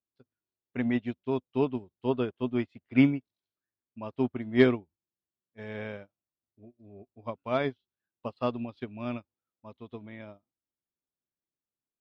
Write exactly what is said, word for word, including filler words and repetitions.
premeditou todo, todo, todo esse crime, matou primeiro é, o, o, o rapaz, passado uma semana matou também a,